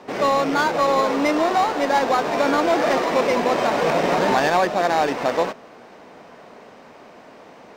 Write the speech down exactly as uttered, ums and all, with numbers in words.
O, na, o ninguno, me da igual, si ganamos es lo que importa. ¿Mañana vais a ganar al Iztaco?